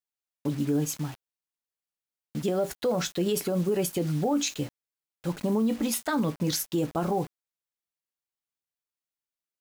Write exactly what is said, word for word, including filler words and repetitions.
— удивилась мать. «Дело в том, что если он вырастет в бочке, то к нему не пристанут мирские пороки».